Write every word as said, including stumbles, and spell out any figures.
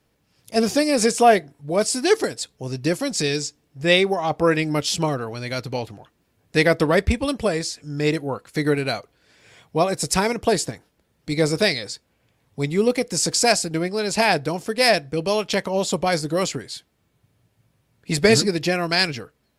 And the thing is, it's like, what's the difference? Well, the difference is they were operating much smarter when they got to Baltimore. They got the right people in place, made it work, figured it out. Well, it's a time and a place thing. Because the thing is, when you look at the success that New England has had, don't forget, Bill Belichick also buys the groceries. He's basically mm-hmm. the general manager.